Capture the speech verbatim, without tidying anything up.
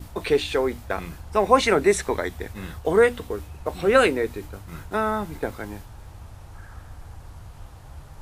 決勝行った、うん、その星野ディスコがいて「うん、あれ?」とか「早いね」って言ったら「うん、ああ」みたいな感じで